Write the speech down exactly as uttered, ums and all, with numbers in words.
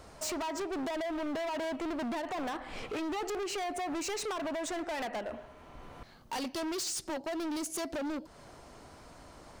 शिवाजी विद्यालय मुंडेवाडी येथील विद्यार्थ्यांना इंग्रजी विषयाचे विशेष मार्गदर्शन करण्यात आले। अल्केमिस्ट स्पोकन इंग्लिशचे प्रमुख